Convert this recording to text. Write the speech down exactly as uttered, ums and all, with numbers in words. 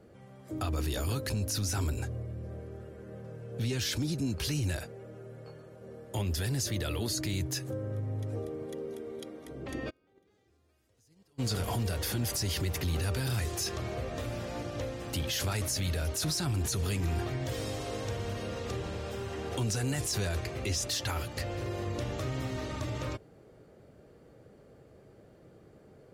Aber wir rücken zusammen. Wir schmieden Pläne. Und wenn es wieder losgeht, sind unsere hundertfünfzig Mitglieder bereit, die Schweiz wieder zusammenzubringen. Unser Netzwerk ist stark.